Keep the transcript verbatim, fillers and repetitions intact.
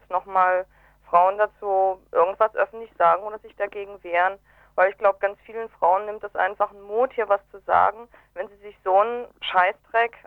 nochmal Frauen dazu irgendwas öffentlich sagen oder sich dagegen wehren. Weil ich glaube, ganz vielen Frauen nimmt es einfach einen Mut, hier was zu sagen, wenn sie sich so einen Scheißdreck